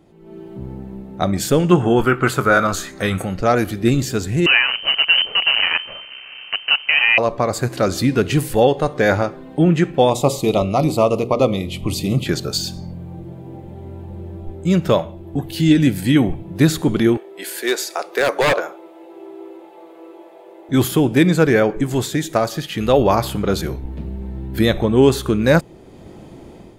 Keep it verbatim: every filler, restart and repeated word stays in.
A missão do rover Perseverance é encontrar evidências reais para ser trazida de volta à Terra, onde possa ser analisada adequadamente por cientistas. Então, o que ele viu, descobriu e fez até agora? Eu sou o Denis Ariel e você está assistindo ao Astrum Brasil. Venha conosco nessa